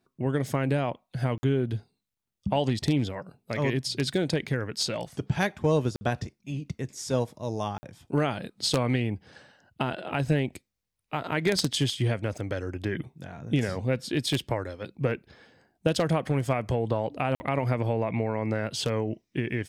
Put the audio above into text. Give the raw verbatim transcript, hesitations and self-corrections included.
we're going to find out how good all these teams are. Like oh, it's it's going to take care of itself. The Pac twelve is about to eat itself alive. Right. So, I mean, I, I think, I, I guess it's just you have nothing better to do. Nah, you know, that's it's just part of it. But that's our top twenty-five poll, Dalt. I don't, I don't have a whole lot more on that. So if